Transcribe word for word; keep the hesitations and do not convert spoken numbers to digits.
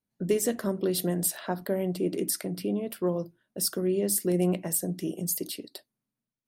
These accomplishments have guaranteed its continued role as Korea's leading S and T institute.